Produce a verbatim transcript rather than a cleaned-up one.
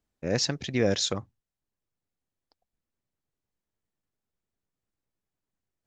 È sempre diverso.